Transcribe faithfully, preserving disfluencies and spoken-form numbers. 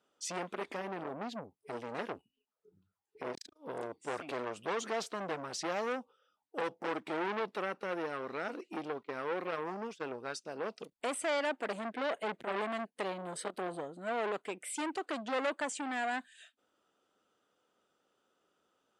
siempre caen en lo mismo, el dinero. Es o porque sí. los dos gastan demasiado o porque uno trata de ahorrar y lo que ahorra uno se lo gasta el otro. Ese era, por ejemplo, el problema entre nosotros dos, ¿no? Lo que siento que yo lo ocasionaba